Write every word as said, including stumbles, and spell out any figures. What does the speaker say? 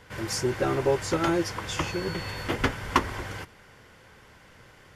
And seal it down on both sides. It should.